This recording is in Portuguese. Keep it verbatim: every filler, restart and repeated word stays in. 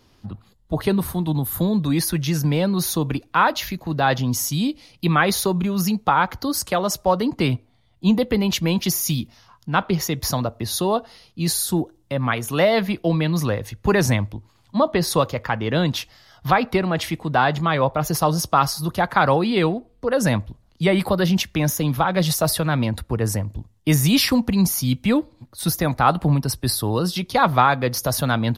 Porque, no fundo, no fundo, isso diz menos sobre a dificuldade em si e mais sobre os impactos que elas podem ter. Independentemente se, na percepção da pessoa, isso é mais leve ou menos leve. Por exemplo, uma pessoa que é cadeirante vai ter uma dificuldade maior para acessar os espaços do que a Carol e eu, por exemplo. E aí, quando a gente pensa em vagas de estacionamento, por exemplo, existe um princípio sustentado por muitas pessoas de que a vaga de estacionamento